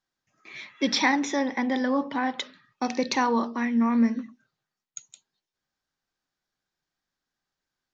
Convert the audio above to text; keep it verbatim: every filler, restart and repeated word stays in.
The chancel and the lower part of the tower are Norman.